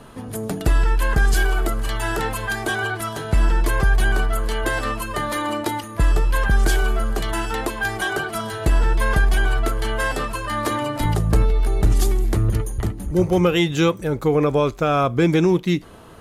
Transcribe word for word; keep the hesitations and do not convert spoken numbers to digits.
Buon pomeriggio e ancora una volta benvenuti